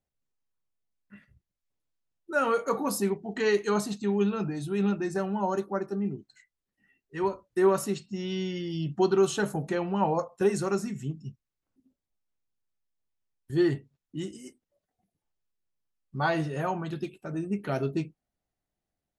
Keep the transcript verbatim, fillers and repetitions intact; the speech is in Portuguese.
Não, eu, eu consigo, porque eu assisti o Irlandês. O Irlandês é uma hora e quarenta minutos. Eu, eu assisti Poderoso Chefão, que é uma hora, três horas e vinte. Vê? E, e- mas realmente eu tenho que estar dedicado. Eu tenho,